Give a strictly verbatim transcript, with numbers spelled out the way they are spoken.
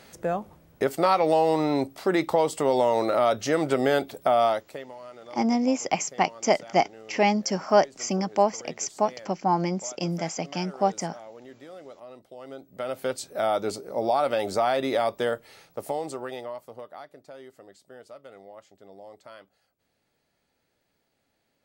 Bill? If not a loan, pretty close to a loan. Uh, Jim DeMint uh, came on. And Analysts expected that trend to hurt Singapore's export performance in the second quarter. When you're dealing with unemployment benefits, uh, there's a lot of anxiety out there. The phones are ringing off the hook. I can tell you from experience, I've been in Washington a long time.